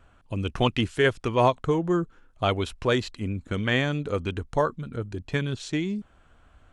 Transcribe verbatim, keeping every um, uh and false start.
On the twenty-fifth of October, I was placed in command of the Department of the Tennessee.